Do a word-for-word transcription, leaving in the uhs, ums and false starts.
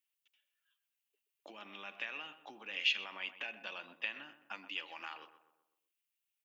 Quan la tela cobreix la meitat de l'antena en diagonal.